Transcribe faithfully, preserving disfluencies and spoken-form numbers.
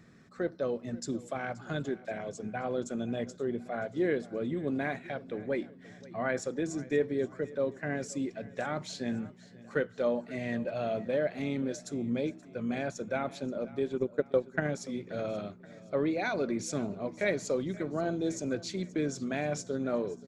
crypto into five hundred thousand dollars in the next three to five years? Well, you will not have to wait. All right, so this is Divya Cryptocurrency Adoption Crypto, and uh, their aim is to make the mass adoption of digital cryptocurrency uh, a reality soon. Okay, so you can run this in the cheapest master node.